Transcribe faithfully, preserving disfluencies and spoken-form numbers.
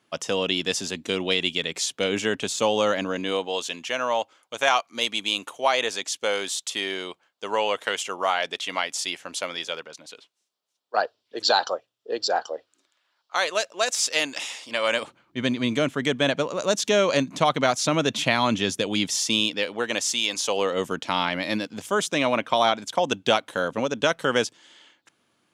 volatility. This is a good way to get exposure to solar and renewables in general without maybe being quite as exposed to the roller coaster ride that you might see from some of these other businesses. Right. Exactly. Exactly. All right. Let, let's, and you know, I know we've been, we've been going for a good minute, but let's go and talk about some of the challenges that we've seen, that we're going to see in solar over time. And the, the first thing I want to call out, it's called the duck curve. And what the duck curve is,